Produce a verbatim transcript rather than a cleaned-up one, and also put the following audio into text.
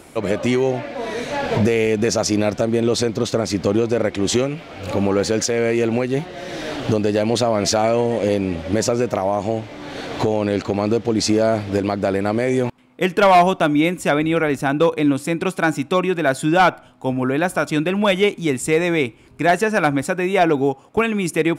El objetivo de deshacinar también los centros transitorios de reclusión, como lo es el C B y el Muelle, donde ya hemos avanzado en mesas de trabajo con el Comando de Policía del Magdalena Medio. El trabajo también se ha venido realizando en los centros transitorios de la ciudad, como lo es la estación del Muelle y el C D B, gracias a las mesas de diálogo con el Ministerio